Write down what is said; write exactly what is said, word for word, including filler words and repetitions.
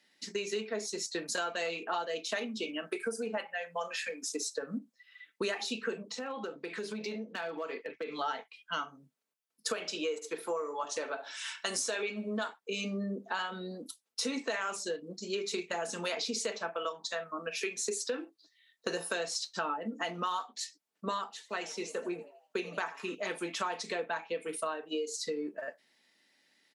these ecosystems, are they are they changing? And because we had no monitoring system, we actually couldn't tell them because we didn't know what it had been like um, twenty years before or whatever. And so in in um, two thousand, the year two thousand, we actually set up a long-term monitoring system for the first time and marked marked places that we've been back every tried to go back every five years to. Uh,